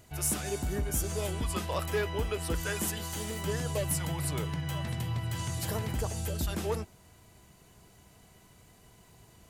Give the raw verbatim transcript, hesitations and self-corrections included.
Das ist eine Penis in der Hose, macht der Runde, sollte er sich in die Leberzuse. Ich kann nicht glauben, das ist ein Hund.